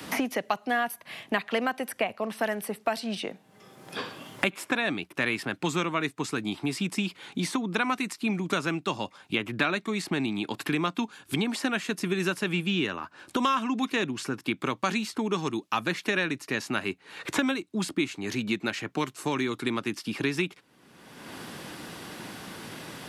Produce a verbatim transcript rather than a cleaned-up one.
dva tisíce patnáct na klimatické konferenci v Paříži. Extrémy, které jsme pozorovali v posledních měsících, jsou dramatickým důkazem toho, jak daleko jsme nyní od klimatu, v němž se naše civilizace vyvíjela. To má hluboké důsledky pro Pařížskou dohodu a veškeré lidské snahy. Chceme-li úspěšně řídit naše portfolio klimatických rizik,